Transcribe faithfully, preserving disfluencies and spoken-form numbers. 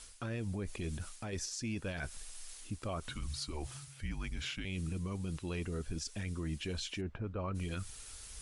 I am wicked, I see that, he thought to himself, feeling ashamed a moment later of his angry gesture to Danya.